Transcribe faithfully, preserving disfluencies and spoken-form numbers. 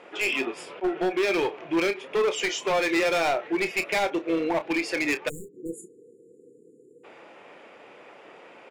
rígidos. O bombeiro, durante toda a sua história, ele era unificado com a polícia militar.